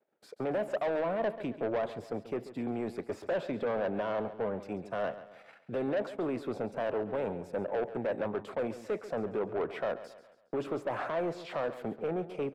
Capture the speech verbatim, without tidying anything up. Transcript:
I mean, that's a lot of people watching some kids do music, especially during a non-quarantine time. Their next release was entitled Wings and opened at number twenty-six on the Billboard charts, which was the highest chart from any K